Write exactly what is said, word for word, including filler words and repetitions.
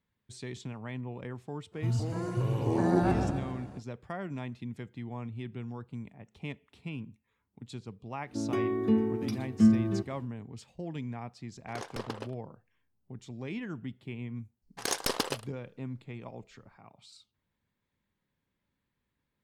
Station at Randall Air Force Base. It is known as that prior to nineteen fifty-one, he had been working at Camp King, which is a black site where the United States government was holding Nazis after the war, which later became the M K Ultra House.